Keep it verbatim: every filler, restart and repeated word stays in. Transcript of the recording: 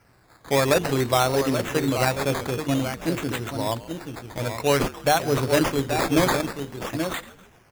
for allegedly violating the Freedom of Access to Human Entrances law. And of course, that was eventually dismissed